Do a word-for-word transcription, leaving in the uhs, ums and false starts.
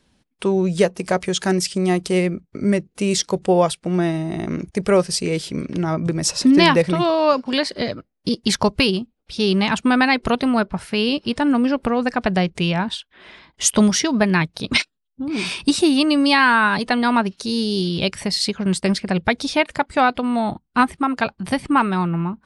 του γιατί κάποιος κάνει σκηνιά και με τι σκοπό, ας πούμε, τι πρόθεση έχει να μπει μέσα σε αυτή ναι, την τέχνη. Ναι, αυτό που λες, ε, οι, οι σκοποί ποιοι είναι. Ας πούμε, εμένα η πρώτη μου επαφή ήταν νομίζω προ δεκαπενταετίας στο Μουσείο Μπενάκη. Mm. Είχε γίνει μια, ήταν μια ομαδική έκθεση σύγχρονης τέχνης και τα λοιπά και είχε έρθει κάποιο άτομο, αν θυμάμαι καλά, δεν θυμάμαι όνομα,